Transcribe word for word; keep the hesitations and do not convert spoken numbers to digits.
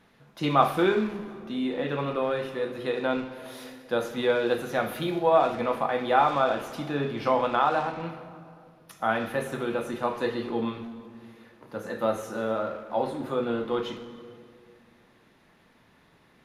Thema Film. Die Älteren unter euch werden sich erinnern, dass wir letztes Jahr im Februar, also genau vor einem Jahr, mal als Titel die Genrenale hatten. Ein Festival, das sich hauptsächlich um das etwas äh, ausufernde deutsche